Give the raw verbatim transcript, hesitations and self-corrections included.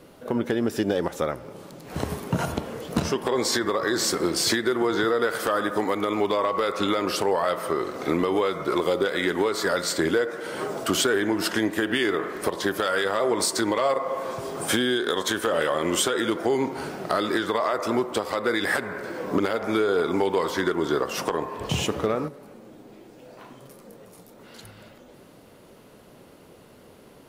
لكم الكلمة سيد نائب محترم. شكرا سيد الرئيس. السيد الوزير، لا يخفى عليكم أن المضاربات اللامشروعة في المواد الغذائية الواسعة الاستهلاك تساهم بشكل كبير في ارتفاعها والاستمرار في ارتفاعها. نسائلكم عن الإجراءات المتخذة للحد من هذا الموضوع سيد الوزير. شكرا. شكرا.